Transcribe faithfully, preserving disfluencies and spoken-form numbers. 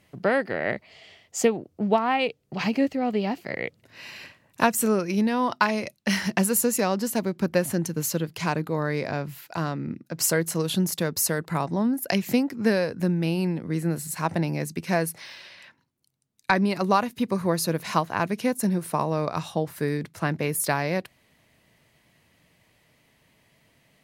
burger. So why why go through all the effort? Absolutely. You know, I, as a sociologist, I would put this into the sort of category of um, absurd solutions to absurd problems. I think the the main reason this is happening is because, I mean, a lot of people who are sort of health advocates and who follow a whole food, plant-based diet